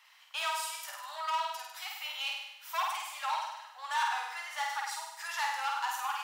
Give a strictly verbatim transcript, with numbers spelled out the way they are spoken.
Et ensuite, mon land préféré, Fantasyland. On a euh, que des attractions que j'adore, à savoir les